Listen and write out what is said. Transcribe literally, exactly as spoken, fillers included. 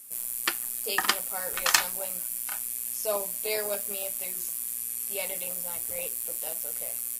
taking apart, reassembling. So bear with me if there's the editing's not great, but that's okay.